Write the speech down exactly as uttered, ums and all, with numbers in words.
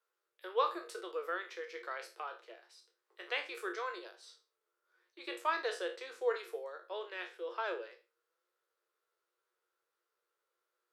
and welcome to the Laverne Church of Christ podcast, and thank you for joining us. You can find us at two forty-four Old Nashville Highway.